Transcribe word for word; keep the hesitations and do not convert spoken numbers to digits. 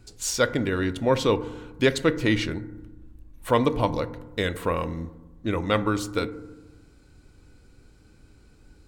secondary. It's more so the expectation from the public and from, you know, members that